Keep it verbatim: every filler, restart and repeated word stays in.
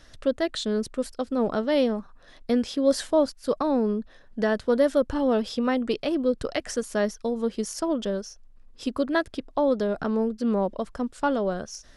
protections proved of no avail, and he was forced to own that whatever power he might be able to exercise over his soldiers, he could not keep order among the mob of camp followers.